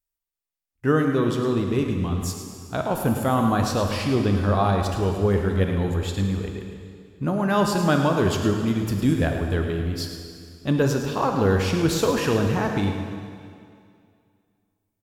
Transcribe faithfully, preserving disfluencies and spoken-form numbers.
During those early baby months, I often found myself shielding her eyes to avoid her getting overstimulated. No one else in my mother's group needed to do that with their babies. And as a toddler, she was social and happy,